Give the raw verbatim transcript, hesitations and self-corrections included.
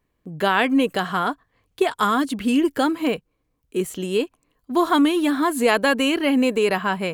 Guard نے کہا کہ آج بھیڑ کم ہے، اس لیے وہ ہمیں یہاں زیادہ دیر رہنے دے رہا ہے۔